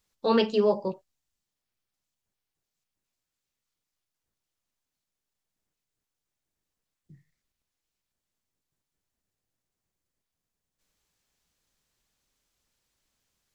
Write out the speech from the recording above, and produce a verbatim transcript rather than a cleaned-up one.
¿O me equivoco?